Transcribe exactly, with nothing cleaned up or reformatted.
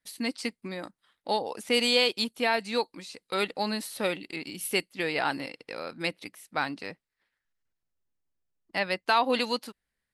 üstüne çıkmıyor. O seriye ihtiyacı yokmuş. Öyle onu söyle, hissettiriyor yani e, Matrix bence. Evet, daha Hollywood